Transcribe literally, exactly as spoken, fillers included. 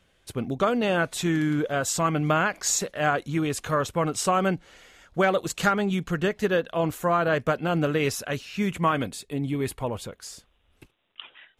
We'll go now to uh, Simon Marks, our U S correspondent. Simon, well, it was coming. You predicted it on Friday, but nonetheless, a huge moment in U S politics.